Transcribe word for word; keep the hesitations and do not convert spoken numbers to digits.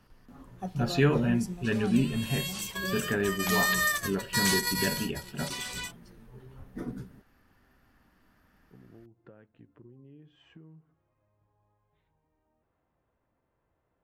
Nació en Le Neuville-en-Hez, cerca de Beauvoir, en la región de Picardía, Francia. Vamos voltar aqui para o início.